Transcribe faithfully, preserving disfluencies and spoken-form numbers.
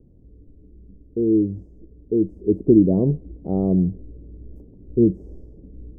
is it's it's pretty dumb. Um, it's